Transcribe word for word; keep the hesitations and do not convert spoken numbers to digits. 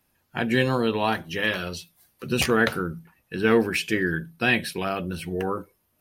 I generally like jazz, but this record is oversteered. Thanks, Loudness Ward.